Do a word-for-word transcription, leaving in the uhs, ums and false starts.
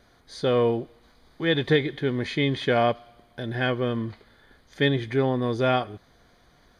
So we had to take it to a machine shop and have them finish drilling those out.